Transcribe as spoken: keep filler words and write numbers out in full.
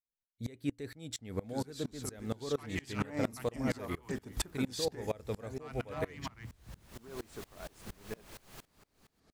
Які технічні вимоги до підземного розміщення трансформаторів? Крім того, варто враховувати,